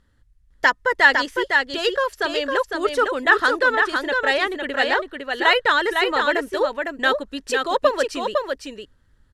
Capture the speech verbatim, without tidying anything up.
తప్పతాగేసి takeoff సమయంలో కూర్చోకుండా హంగామా చేసిన ప్రయాణికుడి వల్ల ఫ్లైట్ ఆలస్యం అవ్వడంతో నాకు పిచ్చి కోపం వచ్చింది.